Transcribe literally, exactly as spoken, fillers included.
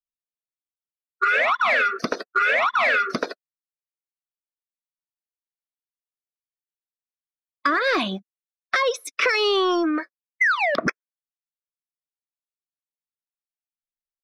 I. Ice cream.